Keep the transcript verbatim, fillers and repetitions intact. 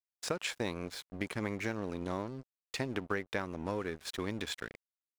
Such things, becoming generally known, tend to break down the motives to industry.